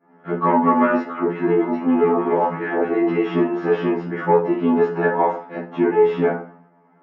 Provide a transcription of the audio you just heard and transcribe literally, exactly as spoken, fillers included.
A compromise group usually continue the rehabilitation sessions before taking the step of euthanasia.